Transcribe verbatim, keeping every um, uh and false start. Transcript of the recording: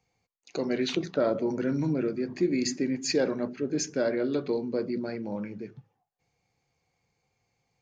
Come risultato, un gran numero di attivisti iniziarono a protestare alla tomba di Maimonide.